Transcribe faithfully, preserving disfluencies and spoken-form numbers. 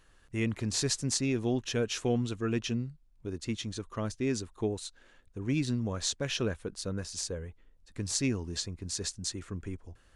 The inconsistency of all church forms of religion with the teachings of Christ is, of course, the reason why special efforts are necessary to conceal this inconsistency from people.